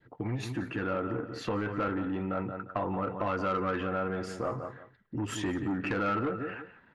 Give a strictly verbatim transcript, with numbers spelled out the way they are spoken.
Komünist ülkelerde, Sovyetler Birliği'nden kalma Azerbaycan, Ermenistan, Rusya gibi ülkelerde